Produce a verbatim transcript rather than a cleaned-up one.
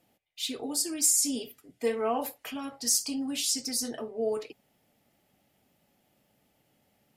She also received the Ralph Clark Distinguished Citizen Award.